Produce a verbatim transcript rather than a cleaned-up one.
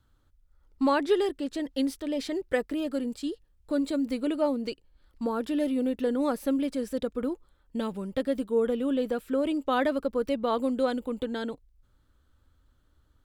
Modular kitchen installation ప్రక్రియ గురించి కొంచెం దిగులుగా ఉంది. మాడ్యులర్ యూనిట్లను అసెంబ్లీ చేసేటప్పుడు నా వంటగది గోడలు లేదా ఫ్లోరింగ్ పాడవకపోతే బాగుండు అనుకుంటున్నాను.